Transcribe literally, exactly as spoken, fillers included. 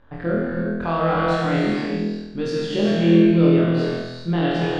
Colorado Springs, Missus Genevieve Williams, Manatee.